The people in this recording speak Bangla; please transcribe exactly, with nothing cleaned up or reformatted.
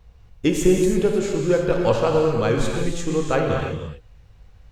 এই সেঞ্চুরিটা তো শুধু একটা অসাধারণ মাইলস্টোনই ছিল তাই নয়,